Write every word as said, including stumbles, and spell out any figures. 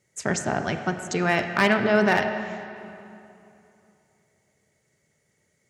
vice versa. Like, let's do it. I don't know that